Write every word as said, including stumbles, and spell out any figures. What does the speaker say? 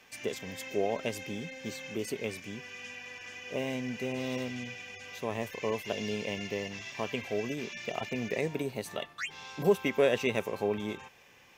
That's from Squall S B, his basic S B. And then so I have Earth, Lightning, and then I think Holy. Yeah, I think everybody has like, most people actually have a Holy